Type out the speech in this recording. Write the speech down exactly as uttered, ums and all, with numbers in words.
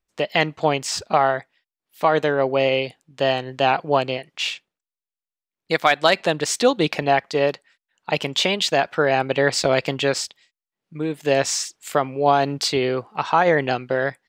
the endpoints are farther away than that one inch. If I'd like them to still be connected, I can change that parameter, so I can just move this from one to a higher number,